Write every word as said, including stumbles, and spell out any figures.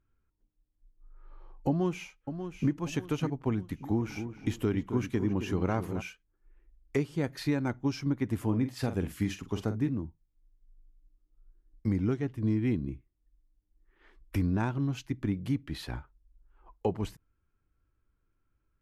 Όμως, όμως μήπως εκτός από πολιτικούς, ιστορικούς και δημοσιογράφους, έχει αξία να ακούσουμε και τη φωνή της αδελφής του Κωνσταντίνου? Μιλώ για την Ειρήνη, την άγνωστη πριγκίπισσα, όπως